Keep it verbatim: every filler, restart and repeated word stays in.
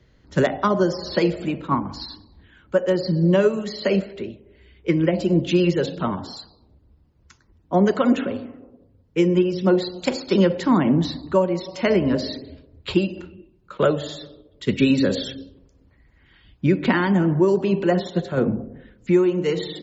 to let others safely pass. But there's no safety in letting Jesus pass. On the contrary, in these most testing of times, God is telling us, keep close to Jesus. You can and will be blessed at home, viewing this